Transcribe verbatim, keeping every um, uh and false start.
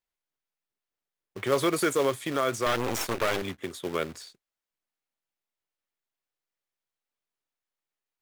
Okay, was würdest du jetzt aber final sagen, ist so dein Lieblingsmoment?